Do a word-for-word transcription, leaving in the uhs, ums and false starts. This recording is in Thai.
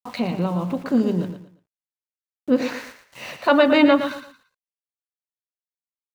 แขนเราทุกคืนน่ะ ทำไมไม่นับ